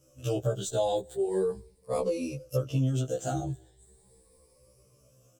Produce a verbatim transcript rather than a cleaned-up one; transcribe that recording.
dual purpose dog for probably thirteen years at that time.